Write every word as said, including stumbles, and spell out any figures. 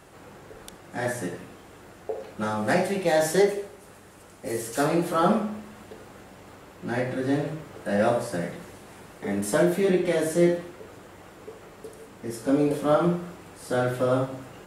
acid. Now nitric acid is coming from nitrogen dioxide, and sulfuric acid is coming from sulfur